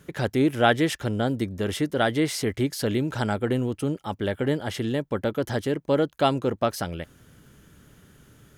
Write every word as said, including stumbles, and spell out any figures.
ते खातीर राजेश खन्नान दिग्दर्शीत राजेश सेठीक सलीम खानाकडेन वचून आपल्याकडेन आशिल्लें पटकथाचेर परत काम करपाक सांगलें.